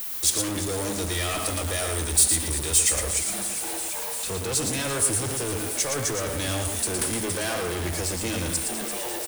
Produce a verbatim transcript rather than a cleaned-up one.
It's going to go into the Optima battery that's deeply discharged. So it doesn't matter if you hook the charger up now to either battery, because again, it's